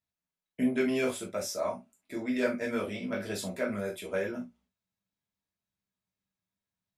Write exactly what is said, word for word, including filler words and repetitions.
Une demi-heure se passa, que William Emery, malgré son calme naturel,